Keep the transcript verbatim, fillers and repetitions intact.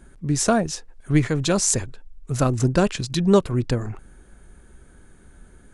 Besides, we have just said that the Duchess did not return.